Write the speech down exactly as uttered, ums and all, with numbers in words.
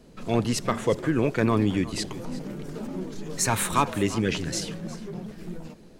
en disent parfois plus long qu'un ennuyeux discours. Ça frappe les imaginations.